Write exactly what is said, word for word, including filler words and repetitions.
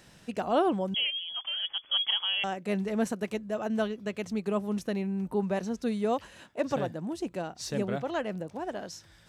I cap al món. Que hem estat aquest, davant d'aquests micròfons tenint converses, tu i jo, hem parlat sí, de música. Sempre. I avui parlarem de quadres.